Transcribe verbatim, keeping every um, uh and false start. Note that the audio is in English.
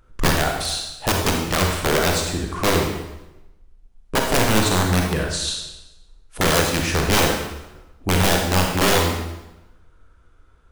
Perhaps have been doubtful as to the crow. But that is only guess, for as you shall hear, we have not known.